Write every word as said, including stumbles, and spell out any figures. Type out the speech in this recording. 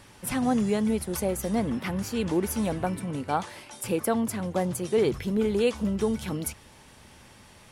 상원위원회 조사에서는 당시 모리슨 연방 총리가 재정장관직을 비밀리에 공동 겸직